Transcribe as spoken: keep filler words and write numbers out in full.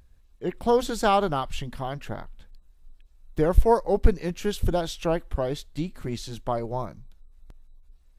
it closes out an option contract. Therefore, open interest for that strike price decreases by one.